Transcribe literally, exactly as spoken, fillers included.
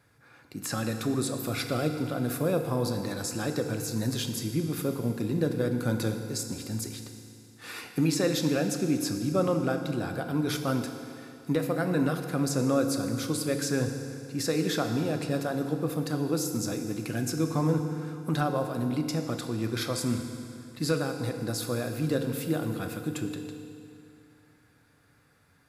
Die Zahl der Todesopfer steigt und eine Feuerpause, in der das Leid der palästinensischen Zivilbevölkerung gelindert werden könnte, ist nicht in Sicht. Im israelischen Grenzgebiet zum Libanon bleibt die Lage angespannt. In der vergangenen Nacht kam es erneut zu einem Schusswechsel. Die israelische Armee erklärte, eine Gruppe von Terroristen sei über die Grenze gekommen und habe auf eine Militärpatrouille geschossen. Die Soldaten hätten das Feuer erwidert und vier Angreifer getötet.